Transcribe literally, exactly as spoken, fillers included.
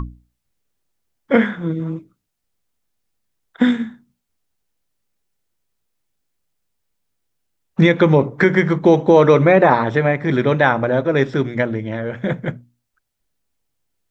เนี่ยก็บอกคือคือคือกลัวกลัวโดนแม่ด่าใช่ไหมคือหรือโดนด่ามาแล้วก็เลยซึมกันหรือไง